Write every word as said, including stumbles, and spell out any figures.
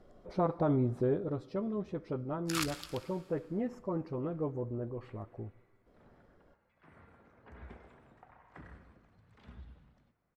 Obszar Tamizy rozciągnął się przed nami jak początek nieskończonego wodnego szlaku.